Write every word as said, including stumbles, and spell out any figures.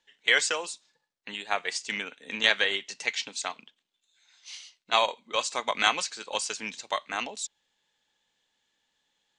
hair cells, and you have a stimul and you have a detection of sound. Now we also talk about mammals because it also says we need to talk about mammals.